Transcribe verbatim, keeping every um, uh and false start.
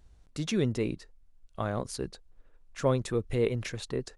"Did you indeed?" I answered, trying to appear interested.